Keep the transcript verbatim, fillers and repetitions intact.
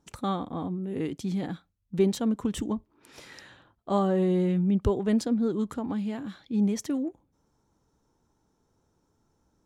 om øh, de her vensomme kulturer. Og øh, min bog Vensomhed udkommer her i næste uge.